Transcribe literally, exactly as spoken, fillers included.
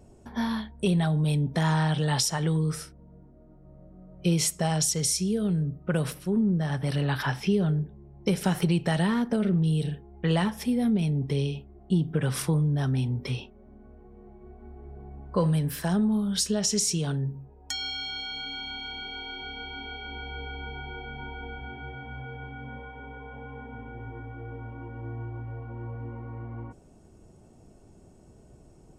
en aumentar la salud. Esta sesión profunda de relajación te facilitará dormir plácidamente y profundamente. Comenzamos la sesión.